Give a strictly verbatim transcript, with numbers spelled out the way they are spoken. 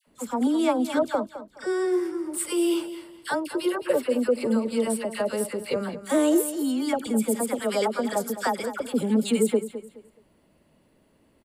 Tu familia en Kioto. Mm, sí, aunque hubiera preferido que no hubiera sacado ese tema. Ay, sí, la princesa se rebela contra sus padres porque ya no quiere ser.